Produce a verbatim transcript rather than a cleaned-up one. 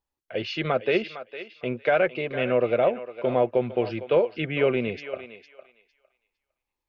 Així mateix, encara que menor grau, com a compositor i violinista.